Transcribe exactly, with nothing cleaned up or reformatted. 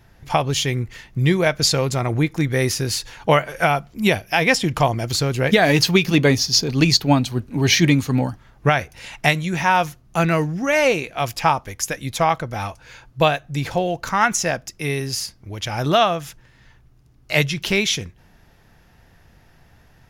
publishing new episodes on a weekly basis, or uh, yeah, I guess you'd call them episodes, right? Yeah, it's weekly basis, at least once. We're, we're shooting for more. Right. And you have an array of topics that you talk about, but the whole concept is, which I love, education.